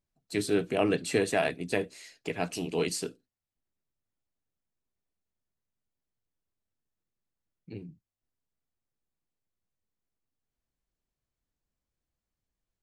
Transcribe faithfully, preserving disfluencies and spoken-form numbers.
就是比较冷却下来，你再给它煮多一次。嗯